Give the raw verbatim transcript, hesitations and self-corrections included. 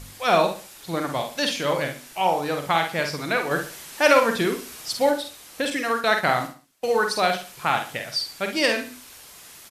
Well, to learn about this show and all the other podcasts on the network, head over to sportshistorynetwork.com forward slash podcasts. Again,